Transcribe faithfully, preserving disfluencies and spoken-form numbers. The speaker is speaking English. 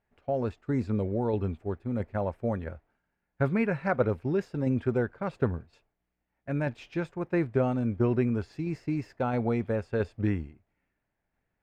tallest trees in the world in Fortuna, California, have made a habit of listening to their customers. And that's just what they've done in building the C C Skywave S S B.